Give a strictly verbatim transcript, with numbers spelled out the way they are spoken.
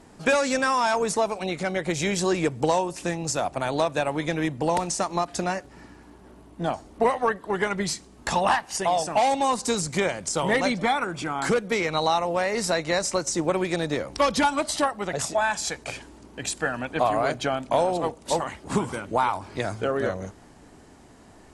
Bill, you know, I always love it when you come here because usually you blow things up, and I love that. Are we going to be blowing something up tonight? No. We're, we're, we're going to be collapsing oh, something. Almost as good. So maybe better, John. Could be in a lot of ways, I guess. Let's see. What are we going to do? Well, John, let's start with a I classic see. experiment, if All you right. would, John. Oh, oh sorry. Oh, wow. Yeah. There we there go. We go.